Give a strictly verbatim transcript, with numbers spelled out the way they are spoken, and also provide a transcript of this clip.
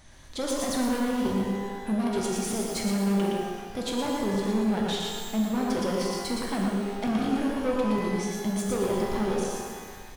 Just as we were leaving, Her Majesty said to my mother that she liked us very much and wanted us to come and bring her court news and stay at the palace.